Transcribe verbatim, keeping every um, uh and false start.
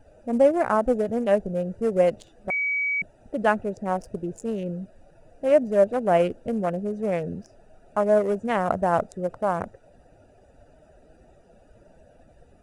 and they were opposite an opening through which the doctor's house could be seen. They observed a light in one of his rooms, although it was now about two o'clock.